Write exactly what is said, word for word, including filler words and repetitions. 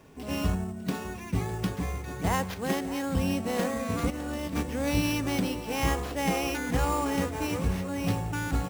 That's when you leave him doing dreaming. He can't say no if he's asleep.